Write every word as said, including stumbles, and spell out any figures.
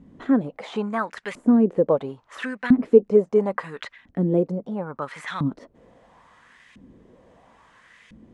Panic, she knelt beside the body, threw back Victor's dinner coat, and laid an ear above his heart.